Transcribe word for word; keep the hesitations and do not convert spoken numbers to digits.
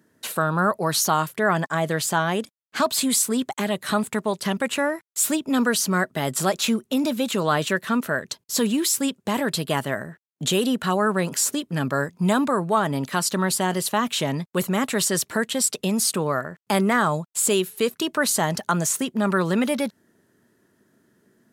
Firmer or softer on either side? Helps you sleep at a comfortable temperature? Sleep Number Smart Beds let you individualize your comfort, so you sleep better together. J D Power ranks Sleep Number number one in customer satisfaction with mattresses purchased in-store. And now, save fifty percent on the Sleep Number Limited Edition.